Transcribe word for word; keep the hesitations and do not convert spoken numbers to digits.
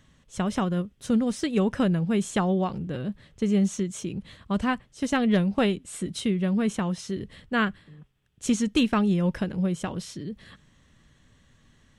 小小的村落是有可能会消亡的这件事情哦，它就像人会死去，人会消失，那其实地方也有可能会消失。